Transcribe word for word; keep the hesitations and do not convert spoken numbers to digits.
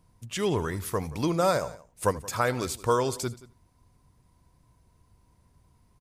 Jewelry from Blue Nile. From timeless pearls to